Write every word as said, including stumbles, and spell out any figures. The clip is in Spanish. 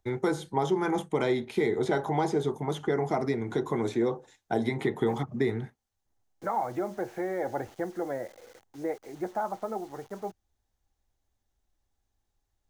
Mm, Pues más o menos por ahí que, o sea, ¿cómo es eso? ¿Cómo es cuidar un jardín? Nunca he conocido a alguien que cuida un jardín. No, yo empecé, por ejemplo, me, le- yo estaba pasando, por ejemplo,